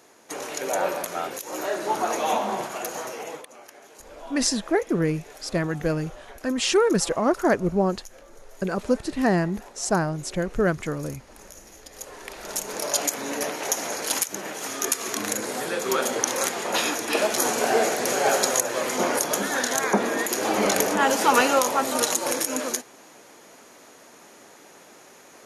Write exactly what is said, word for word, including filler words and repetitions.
Missus Gregory, stammered Billy, I'm sure Mister Arkwright would want... An uplifted hand silenced her peremptorily.